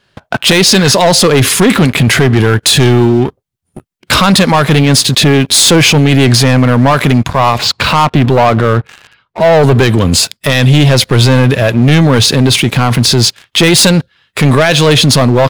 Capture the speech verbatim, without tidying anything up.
Jason is also a frequent contributor to Content Marketing Institute, Social Media Examiner, Marketing Profs, Copy Blogger, all the big ones. And he has presented at numerous industry conferences. Jason, congratulations on welcoming